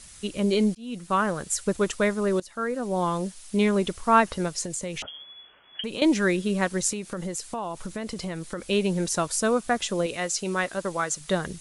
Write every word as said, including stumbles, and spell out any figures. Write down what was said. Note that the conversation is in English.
and indeed violence with which Waverley was hurried along nearly deprived him of sensation. The injury he had received from his fall prevented him from aiding himself so effectually as he might otherwise have done.